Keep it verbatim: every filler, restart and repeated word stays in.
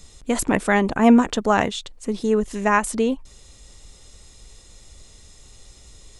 "Yes, my friend, I am much obliged," said he with vivacity.